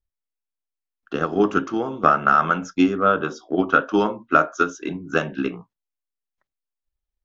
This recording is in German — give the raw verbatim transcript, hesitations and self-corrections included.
Der Rote Turm war Namensgeber des Roter-Turm-Platzes in Sendling.